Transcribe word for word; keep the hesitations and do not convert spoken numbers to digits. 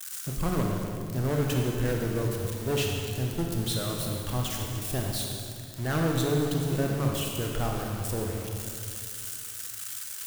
The Parliament, in order to repair the broken coalition and put themselves in postural defense, now exerted to the utmost their power and authority.